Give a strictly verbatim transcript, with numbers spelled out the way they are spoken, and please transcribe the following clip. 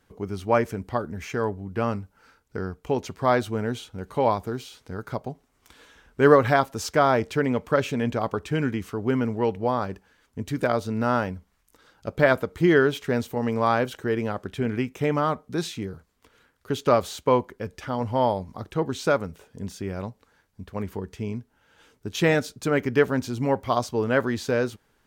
with his wife and partner Sheryl WuDunn. They're Pulitzer Prize winners. They're co-authors. They're a couple. They wrote Half the Sky, Turning Oppression into Opportunity for Women Worldwide in two thousand nine. A Path Appears, Transforming Lives, Creating Opportunity, came out this year. Christoph spoke at Town Hall October seventh in Seattle in twenty fourteen. The chance to make a difference is more possible than ever, he says.